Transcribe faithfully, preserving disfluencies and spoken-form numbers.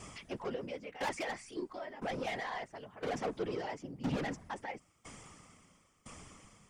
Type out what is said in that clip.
En Colombia llegar hacia las cinco de la mañana a desalojar a las autoridades indígenas hasta